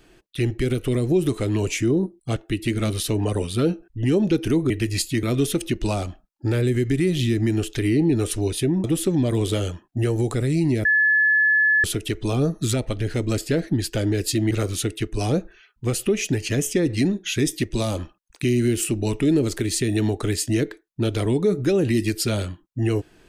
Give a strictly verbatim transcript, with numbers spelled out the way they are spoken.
Температура воздуха ночью от пяти градусов мороза, днем до трёх и до десяти градусов тепла. На левобережье минус три, минус восемь градусов мороза. Днем в Украине от градусов тепла, в западных областях местами от семи градусов тепла, в восточной части один-шесть тепла. В Киеве в субботу и на воскресенье мокрый снег, на дорогах гололедица. Днем